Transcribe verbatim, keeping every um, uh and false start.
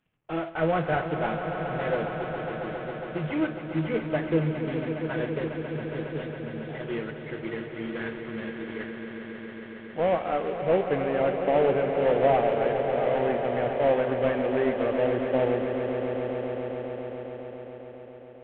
Uh, I wanted to ask about Neto specifically. Did you did you expect him to be kind of this consistent and heavy of a contributor for you guys coming into the year? Well, I was hoping. You know, I've followed him for a while, right? I always, I mean, I follow everybody in the league, but I've always followed